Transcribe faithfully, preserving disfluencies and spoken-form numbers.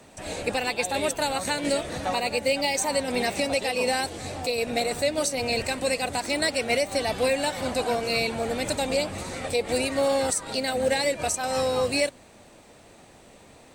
y para la que estamos trabajando para que tenga esa denominación de calidad que merecemos en el campo de Cartagena, que merece la Puebla, junto con el monumento también que pudimos inaugurar el pasado viernes.